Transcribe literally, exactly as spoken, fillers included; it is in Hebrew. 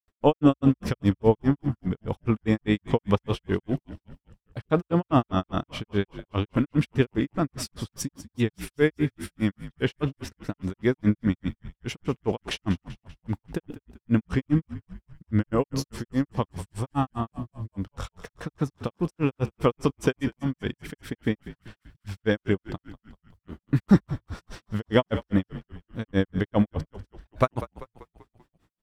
מאוד מאוד קרניבוריים ואוכלים כל בשר שהוא. אחד הדברים הראשונים שתראה באיתלנד סוסים יפהפיים, יש רק בסלם, זה גזע אינטימי, יש אותו רק שם, הם כותבים נמוכים מאוד צפיים, פרווה, כזאת, אתה רוצה לפרצות צד איתם ויפהפיים, והם בריאו אותם. וגם הפנים, בכמות.